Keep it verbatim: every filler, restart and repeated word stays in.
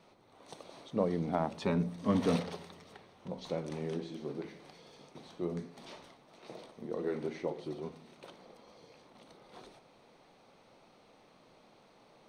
It's not even half ten. I'm done. I'm not standing here, this is rubbish. Let's go. We've got to go into the shops as well.